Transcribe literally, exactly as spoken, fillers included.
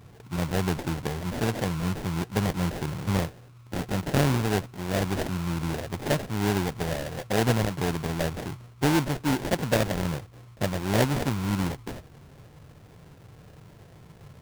November Tuesday. Instead of saying mainstream, they're not mainstream. No. And turning into this legacy media, because that's really what they are. They're old and outdated, their legacy. It would just be such a bad idea. Have a legacy media